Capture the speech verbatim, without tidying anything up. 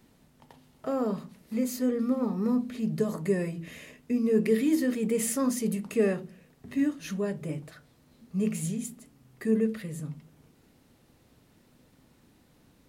Or, l'essolement m'emplit d'orgueil, une griserie des sens et du cœur, pure joie d'être, n'existe que le présent.